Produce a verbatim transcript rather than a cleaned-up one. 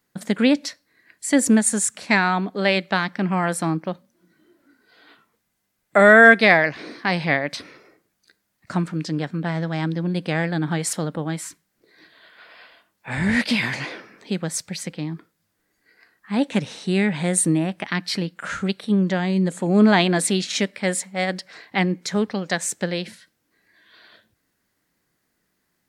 of the grate, says Missus Cam, laid back and horizontal. Er girl, I heard. I come from Dungiven, by the way. I'm the only girl in a house full of boys. Er girl, he whispers again. I could hear his neck actually creaking down the phone line as he shook his head in total disbelief.